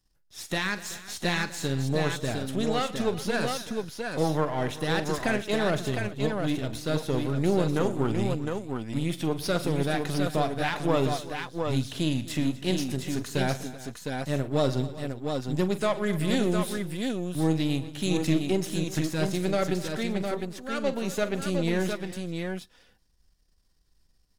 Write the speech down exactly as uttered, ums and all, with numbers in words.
Stats, stats, and more stats. We love to obsess over our stats. It's kind of interesting what we obsess over. New and noteworthy. We used to obsess over that because we thought that was the key to instant success, and it wasn't. And it wasn't. Then we thought reviews were the key to instant success, even though I've been screaming for probably seventeen years.